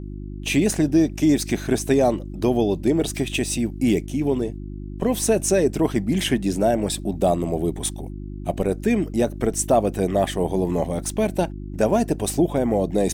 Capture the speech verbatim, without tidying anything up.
Чи є сліди київських християн до володимирських часів і які вони? Про все це і трохи більше дізнаємось у даному випуску. А перед тим, як представити нашого головного експерта, давайте послухаємо одне із